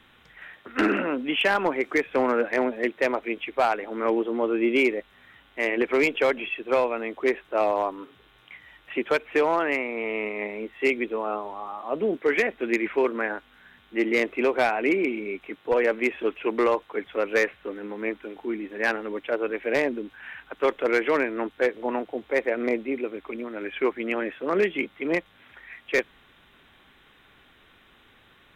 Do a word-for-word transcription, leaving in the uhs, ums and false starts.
Diciamo che questo è, uno, è, un, è il tema principale, come ho avuto modo di dire. Eh, le province oggi si trovano in questa um, situazione in seguito a, a, ad un progetto di riforma degli enti locali che poi ha visto il suo blocco e il suo arresto nel momento in cui gli italiani hanno bocciato il referendum. A torto a ragione non, pe- non compete a me dirlo, perché ognuno ha le sue opinioni, sono legittime. Certo,